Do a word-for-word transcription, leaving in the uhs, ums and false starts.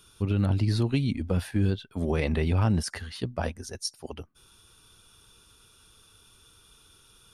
wurde nach Lixouri überführt, wo er in der Johanneskirche beigesetzt wurde.